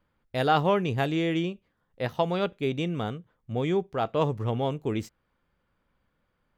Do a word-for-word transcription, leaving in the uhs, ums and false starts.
এলাহৰ নিহালি এৰি এসময়ত কেইদিনমান ময়ো প্ৰাতঃভ্ৰমণ কৰিছিল